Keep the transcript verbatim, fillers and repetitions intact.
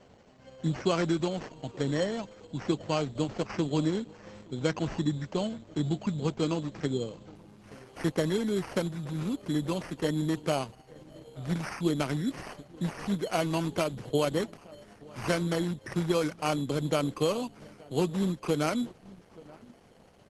Une soirée de danse en plein air, où se croisent danseurs chevronnés, vacanciers débutants et beaucoup de bretonnants du Trégor. Cette année, le samedi douze août, les danses étaient animées par Vilsou et Marius, Isig Al-Mamtad Roadek, Jeanne-Marie Priol Anne Brendan Kor, Robin Conan,